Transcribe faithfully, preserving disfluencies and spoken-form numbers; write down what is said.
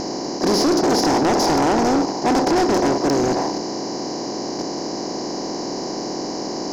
Brigitte is daar net zo lang in, maar de knip moet opereren.